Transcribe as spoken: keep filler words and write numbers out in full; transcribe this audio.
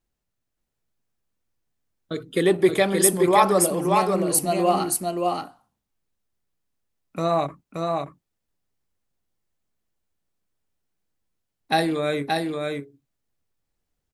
كليب كامل اسمه كليب الوعد كامل ولا اسمه اغنيه الوعد ولا منه اسمها اغنيه منه الوعد؟ اسمها الوعد. اه اه. ايوه ايوه ايوه ايوه.